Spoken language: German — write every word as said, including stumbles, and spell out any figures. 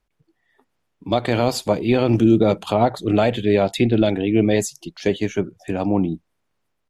Makeras war Ehrenbürger Prags und leitete jahrzehntelang regelmäßig die Tschechische Philharmonie.